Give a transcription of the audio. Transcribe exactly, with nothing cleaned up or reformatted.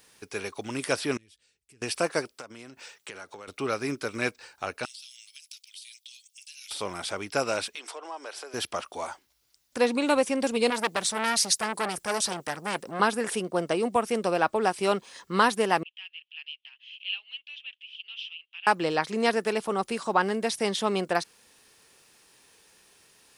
de telecomunicaciones, que destaca también que la cobertura de Internet alcanza un noventa por ciento de las zonas habitadas, informa Mercedes Pascua. tres mil novecientos millones de personas están conectados a Internet, más del cincuenta y uno por ciento de la población, más de la mitad del planeta. El aumento es vertiginoso, imparable. Las líneas de teléfono fijo van en descenso, mientras